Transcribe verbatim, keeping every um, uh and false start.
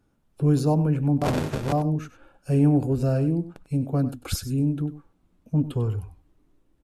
Dois homens montados em cavalos em um rodeio enquanto perseguindo um touro.